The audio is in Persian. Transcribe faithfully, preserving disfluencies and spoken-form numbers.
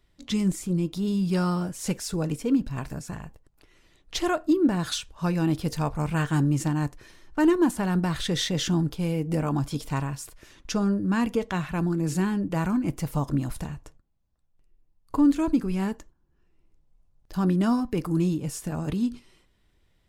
جنسینگی یا سکسوالیته میپردازد. چرا این بخش پایان کتاب را رقم میزند و نه مثلا بخش ششم که دراماتیک تر است، چون مرگ قهرمان زن در آن اتفاق میافتد؟ کندرا میگوید تامینا به گونه‌ای استعاری